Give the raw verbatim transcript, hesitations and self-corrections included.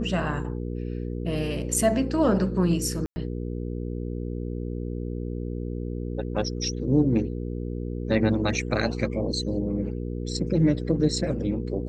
já é, se habituando com isso, né? Mais costume, pegando mais prática para você simplesmente poder se abrir um pouco